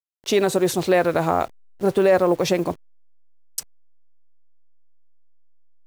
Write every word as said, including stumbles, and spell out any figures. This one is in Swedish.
Kinas och Rysslands ledare har gratulerat Lukasjenko